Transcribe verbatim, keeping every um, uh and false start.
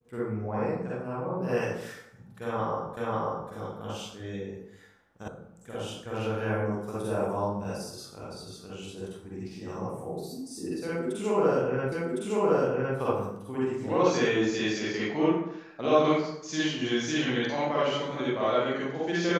un peu moins d'après moi, mais quand, quand, quand, quand je serai, euh, quand je- quand j'aurai un autre produit à vendre, ben, ce sera, ce sera juste de trouver des clients dans le fond aussi. C'est c'est un peu toujours le, le- c'est un peu toujours le, le même problème, trouver des clients. Bon, c'est c'est- c'est- c'est cool. Alors, donc, si je, si je ne me trompe pas, je suis en train de parler avec un professionnel.